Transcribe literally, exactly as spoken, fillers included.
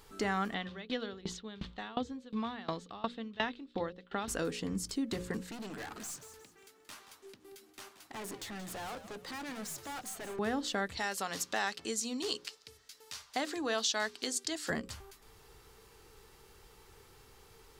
down and regularly swim thousands of miles, often back and forth across oceans to different feeding grounds. As it turns out, the pattern of spots that a whale shark has on its back is unique. Every whale shark is different.